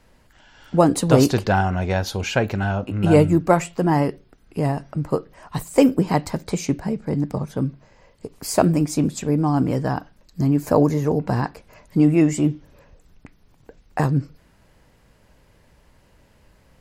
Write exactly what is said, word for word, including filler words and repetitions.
once a week. Dusted down, I guess, or shaken out. And yeah, then... you brushed them out, yeah, and put... I think we had to have tissue paper in the bottom. It, something seems to remind me of that. And then you fold it all back, and you usually... Um,